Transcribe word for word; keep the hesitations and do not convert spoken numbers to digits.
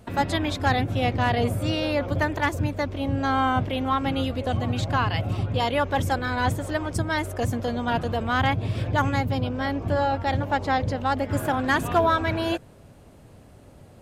Facem mișcare în fiecare zi, îl putem transmite prin, prin oamenii iubitori de mișcare. Iar eu personal astăzi le mulțumesc că sunt un număr atât de mare la un eveniment care nu face altceva decât să unească oamenii.